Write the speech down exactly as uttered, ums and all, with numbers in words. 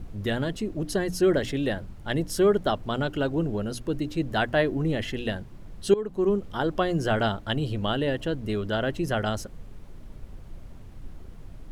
उद्यानाची उंचाय चड आशिल्ल्यान आनी चड तापमानाक लागून वनस्पतीची दाटाय उणी आशिल्ल्यान, चड करून आल्पायन झाडां आनी हिमालयाच्या देवदाराचीं झाडां आसात.